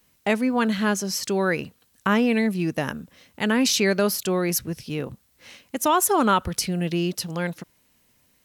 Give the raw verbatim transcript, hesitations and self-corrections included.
Everyone has a story. I interview them, and I share those stories with you. It's also an opportunity to learn from